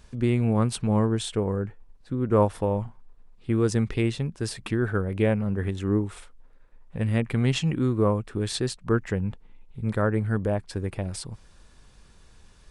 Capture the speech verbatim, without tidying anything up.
Being once more restored to Udolpho, he was impatient to secure her again under his roof, and had commissioned Ugo to assist Bertrand in guarding her back to the castle.